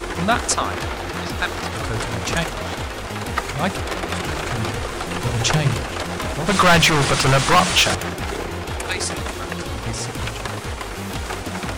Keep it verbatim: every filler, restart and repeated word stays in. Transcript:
From that time, his active coating changed. Like a change. Not a gradual but an abrupt change. Basically, his signature.